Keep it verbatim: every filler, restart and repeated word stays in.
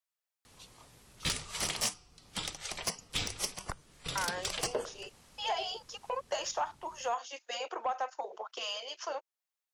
Ah, entendi. E aí, em que contexto o Arthur Jorge veio pro Botafogo? Porque ele foi um